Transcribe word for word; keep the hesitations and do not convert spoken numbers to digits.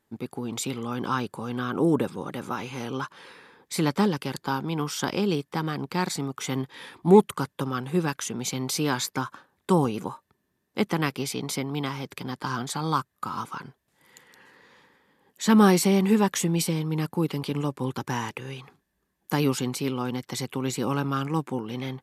kuin silloin aikoinaan uuden vuoden vaiheella, sillä tällä kertaa minussa eli tämän kärsimyksen mutkattoman hyväksymisen sijasta toivo, että näkisin sen minä hetkenä tahansa lakkaavan. Samaiseen hyväksymiseen minä kuitenkin lopulta päädyin. Tajusin silloin, että se tulisi olemaan lopullinen,